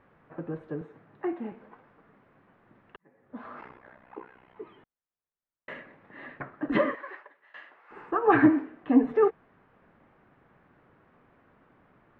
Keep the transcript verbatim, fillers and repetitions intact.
the blisters. Okay. Someone can still